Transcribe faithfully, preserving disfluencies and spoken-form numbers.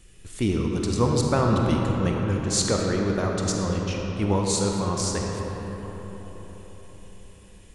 feel that as long as Bounderby could make no discovery without his knowledge, he was so far safe.